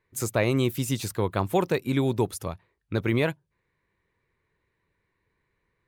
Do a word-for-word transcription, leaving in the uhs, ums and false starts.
состояние физического комфорта или удобства, например,